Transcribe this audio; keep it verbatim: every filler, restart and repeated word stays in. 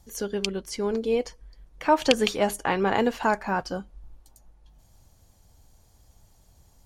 zur Revolution geht, kauft er sich erst einmal eine Fahrkarte.